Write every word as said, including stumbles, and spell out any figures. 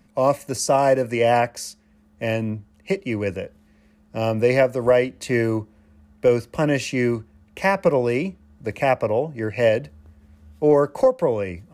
off the side of the axe and hit you with it. Um, they have the right to both punish you capitally, the capital, your head, or corporally,